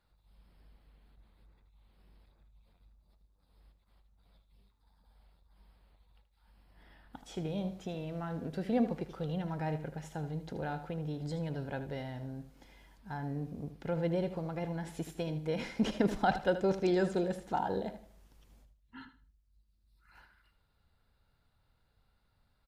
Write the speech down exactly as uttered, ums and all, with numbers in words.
Accidenti, ma tuo figlio è un po' piccolino magari per questa avventura, quindi il genio dovrebbe mm, ehm, provvedere con magari un assistente che porta tuo figlio sulle spalle.